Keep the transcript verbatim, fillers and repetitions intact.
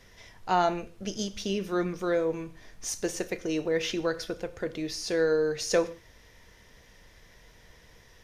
Um, the E P Vroom Vroom specifically, where she works with the producer, so